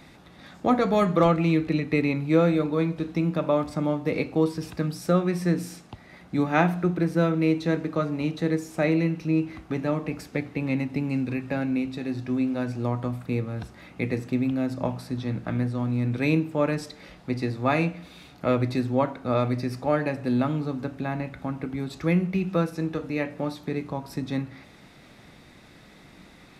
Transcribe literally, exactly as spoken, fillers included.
What about broadly utilitarian? Here you're going to think about some of the ecosystem services. You have to preserve nature because nature is silently, without expecting anything in return. Nature is doing us a lot of favors. It is giving us oxygen, Amazonian rainforest, which is why Uh, which is what uh, which is called as the lungs of the planet, contributes twenty percent of the atmospheric oxygen.